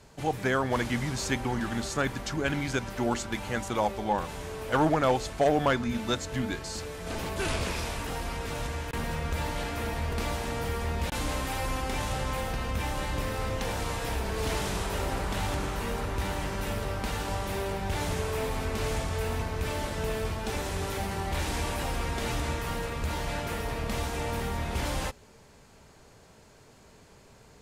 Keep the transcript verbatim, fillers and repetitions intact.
Up there, and when I give you the signal, you're going to snipe the two enemies at the door so they can't set off the alarm. Everyone else, follow my lead, let's do this.